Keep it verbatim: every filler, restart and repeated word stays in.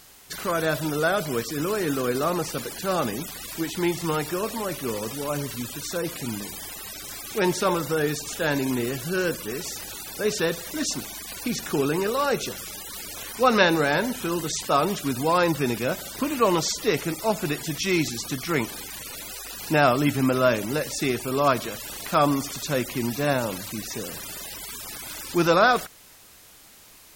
He cried out in a loud voice, Eloi, Eloi, lama sabachthani, which means, my God, my God, why have you forsaken me? When some of those standing near heard this, they said, listen, he's calling Elijah. One man ran, filled a sponge with wine vinegar, put it on a stick and offered it to Jesus to drink. Now leave him alone, let's see if Elijah comes to take him down, he said. With a loud